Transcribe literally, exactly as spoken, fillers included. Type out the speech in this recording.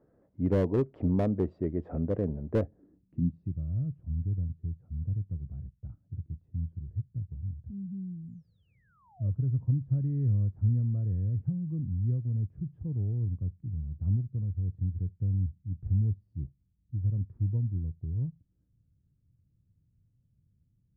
일억을 김만배 씨에게 전달했는데 김 씨가 종교단체에 전달했다고 말했다. 이렇게 진술을 했다고 합니다. 음. 어, 그래서 검찰이 어, 작년 말에 현금 이억 원의 출처로 그러니까 남욱 변호사가 진술했던 이 배모 씨, 이 사람 두 번 불렀고요.